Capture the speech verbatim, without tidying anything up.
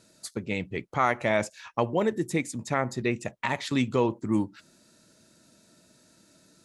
for Game Pick Podcast. I wanted to take some time today to actually go through